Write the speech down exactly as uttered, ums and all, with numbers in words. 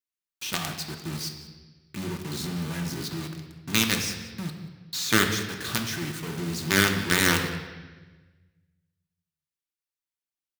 shots with these beautiful zoom lenses. We made us search the country for these very rare